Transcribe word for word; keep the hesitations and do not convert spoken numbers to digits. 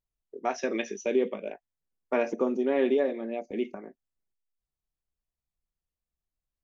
va a ser necesario para, para continuar el día de manera feliz también.